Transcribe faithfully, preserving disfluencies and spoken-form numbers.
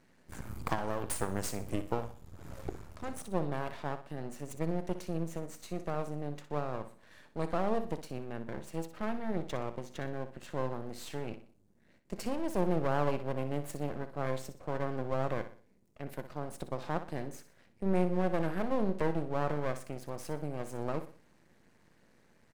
call out for missing people? Constable Matt Hopkins has been with the team since two thousand twelve. Like all of the team members, his primary job is general patrol on the street. The team is only rallied when an incident requires support on the water, and for Constable Hopkins, who made more than one hundred thirty water rescues while serving as a life